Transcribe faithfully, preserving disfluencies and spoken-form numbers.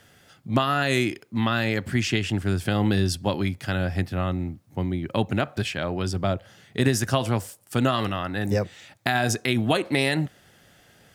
My my appreciation for this film is what we kind of hinted on when we opened up the show, was about it is a cultural f- phenomenon. And yep. as a white man